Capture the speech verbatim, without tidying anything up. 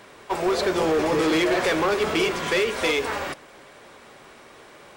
A música do Mundo Livre que é Mangue Beat B e T.